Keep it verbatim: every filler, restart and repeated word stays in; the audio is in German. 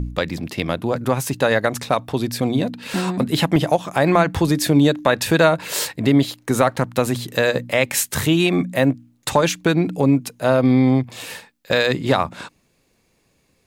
bei diesem Thema. Du, du hast dich da ja ganz klar positioniert. Mhm. Und ich habe mich auch einmal positioniert bei Twitter, indem ich gesagt habe, dass ich äh, extrem enttäuscht bin und ähm, äh, ja...